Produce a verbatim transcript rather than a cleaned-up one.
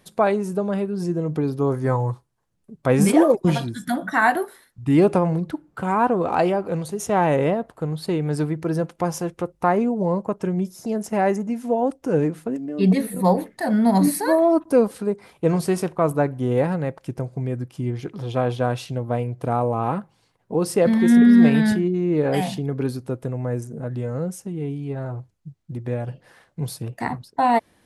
Os países dão uma reduzida no preço do avião. Países Deu? Tava tudo longes. tão caro. Deu, tava muito caro. Aí a- eu não sei se é a época, eu não sei, mas eu vi, por exemplo, passagem pra Taiwan, quatro mil e quinhentos reais e de volta. Eu falei, meu E de Deus, volta? de Nossa. volta. Eu falei, eu não sei se é por causa da guerra, né? Porque estão com medo que j- já já a China vai entrar lá, ou se é porque Hum, simplesmente a é, China e o Brasil tá tendo mais aliança e aí a libera. Não sei, não sei. capaz.